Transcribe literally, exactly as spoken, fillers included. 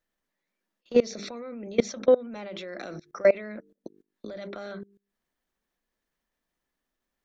He is the former municipal manager of Greater Liepāja.